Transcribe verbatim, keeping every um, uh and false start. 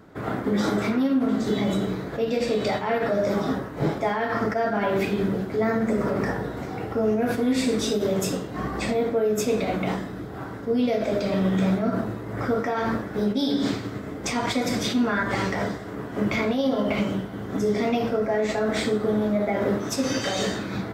স্থানীয় মুরগি ভাজি, এটা সেটা আর কত কি। তার খোকা বাড়ি ফিরবে, ক্লান্ত খোকা। কুমড়ো ফুল শুকিয়ে গেছে, ঝরে পড়েছে ডাটা। ওই লতা টাইনি কেন খোকা দিদি? ঝাপসা চোখে মা তাকায়। উঠানেই ওঠানে, যেখানে খোকার সব শুকুনিরা দাঁড়াচ্ছে করে।